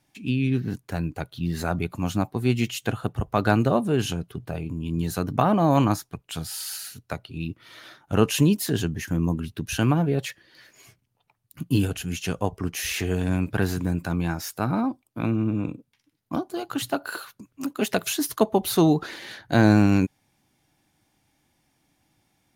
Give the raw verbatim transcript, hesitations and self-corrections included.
I ten taki zabieg, można powiedzieć, trochę propagandowy, że tutaj nie, nie zadbano o nas podczas takiej rocznicy, żebyśmy mogli tu przemawiać i oczywiście opluć prezydenta miasta. No to jakoś tak, jakoś tak wszystko popsuł